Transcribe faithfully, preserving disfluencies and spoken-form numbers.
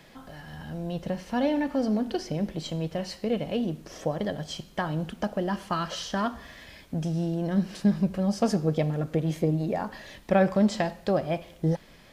Eh, mi tra- farei una cosa molto semplice, mi trasferirei fuori dalla città, in tutta quella fascia di, non, non so se puoi chiamarla periferia, però il concetto è la